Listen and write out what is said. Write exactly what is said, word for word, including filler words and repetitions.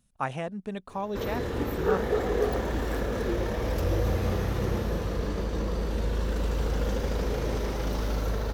I hadn't been a college athlete for nothing.